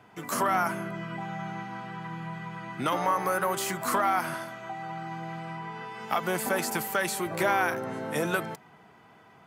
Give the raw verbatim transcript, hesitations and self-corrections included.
You cry. No, mama, don't you cry. I've been face to face with God and looked